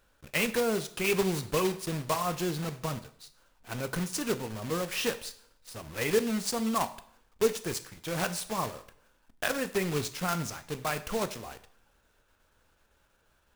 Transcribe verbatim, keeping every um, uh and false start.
Anchors, cables, boats, and barges in abundance, and a considerable number of ships, some laden and some not, which this creature had swallowed. Everything was transacted by torchlight.